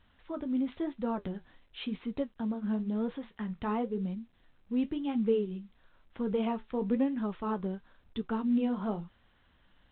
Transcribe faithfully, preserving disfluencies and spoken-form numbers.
For the minister's daughter she sitteth among her nurses and tirewomen, weeping and wailing, for they have forbidden her father to come near her.